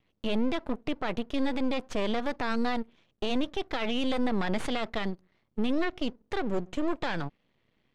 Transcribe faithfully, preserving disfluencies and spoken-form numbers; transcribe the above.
എന്റെ കുട്ടി പഠിക്കുന്നതിന്റെ ചെലവ് താങ്ങാൻ എനിക്ക് കഴിയില്ലെന്ന് മനസ്സിലാക്കാൻ നിങ്ങൾക്ക് ഇത്ര ബുദ്ധിമുട്ടാണോ?